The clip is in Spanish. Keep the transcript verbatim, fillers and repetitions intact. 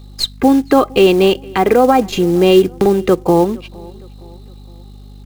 punto n arroba gmail punto com